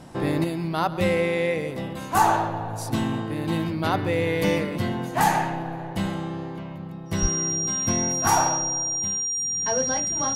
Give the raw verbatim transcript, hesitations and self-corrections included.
Been in my bed, hey! Sleeping in my bed. Hey! I would like to welcome